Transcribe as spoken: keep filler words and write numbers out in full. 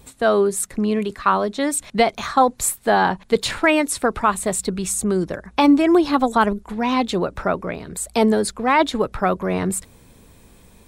those community colleges that helps the, the transfer process to be smoother. And then we have a lot of graduate programs, and those graduate programs